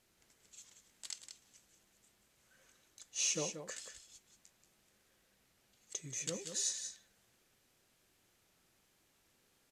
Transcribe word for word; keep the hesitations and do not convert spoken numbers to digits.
shock, two shocks,